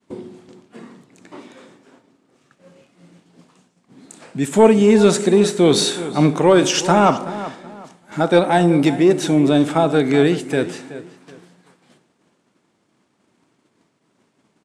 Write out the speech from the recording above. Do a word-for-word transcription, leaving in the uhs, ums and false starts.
Bevor Jesus Christus am Kreuz starb, hat er ein Gebet um seinen Vater gerichtet.